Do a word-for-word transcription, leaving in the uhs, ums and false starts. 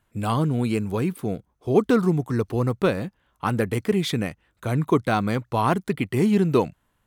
நானும் என் வொய்ஃபும் ஹோட்டல் ரூமுக்குள்ள போனப்ப அந்த டெகரேஷன கண்கொட்டாம பார்த்துக்கிட்டே இருந்தோம்.